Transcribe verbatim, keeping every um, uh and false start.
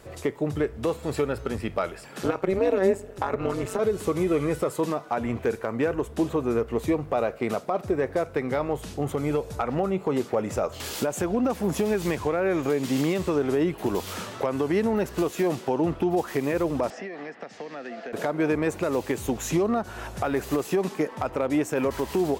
que cumple dos funciones principales. La primera es armonizar el sonido en esta zona al intercambiar los pulsos de explosión para que en la parte de acá tengamos un sonido armónico y ecualizado. La segunda función es mejorar el rendimiento del vehículo. Cuando viene una explosión por un tubo genera un vacío en esta zona de intercambio de mezcla, lo que succiona a la explosión que atraviesa el otro tubo